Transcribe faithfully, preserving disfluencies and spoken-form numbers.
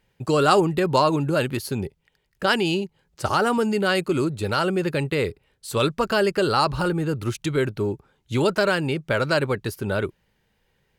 ఇంకోలా ఉంటే బాగుండు అనిపిస్తుంది, కానీ చాలా మంది నాయకులు జనాల మీద కంటే స్వల్పకాలిక లాభాల మీద దృష్టి పెడుతూ యువ తరాన్ని పెడదారి పట్టిస్తున్నారు.